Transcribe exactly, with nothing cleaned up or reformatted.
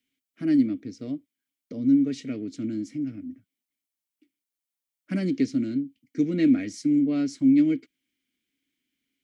하나님 앞에서 떠는 것이라고 저는 생각합니다. 하나님께서는 그분의 말씀과 성령을